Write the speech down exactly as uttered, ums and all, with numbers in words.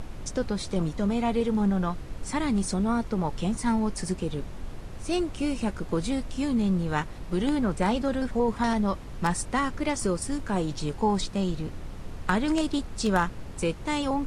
ストとして認められるものの、さらにその後も研鑽を続ける。せんきゅうひゃくごじゅうきゅうねんには、ブルーのザイドルフォーハーのマスタークラスを数回受講している。アルゲリッチは、絶対音